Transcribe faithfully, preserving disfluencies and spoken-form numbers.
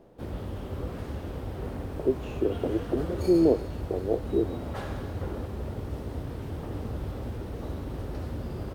Ты чё, ты не можешь понять его?